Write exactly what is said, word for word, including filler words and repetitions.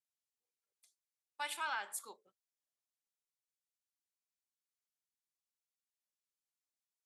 Pode falar, desculpa.